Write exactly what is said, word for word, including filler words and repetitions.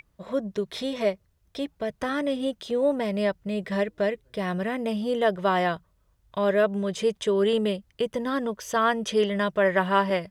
बहुत दुखी है कि पता नहीं क्यों मैंने अपने घर पर कैमरा नहीं लगवाया और अब मुझे चोरी में इतना नुकसान झेलना पड़ रहा है।